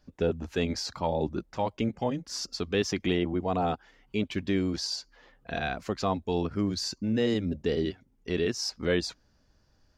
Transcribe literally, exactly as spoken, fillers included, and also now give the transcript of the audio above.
the, the things called the talking points. So basically we want to introduce, uh, for example, whose name day it is, very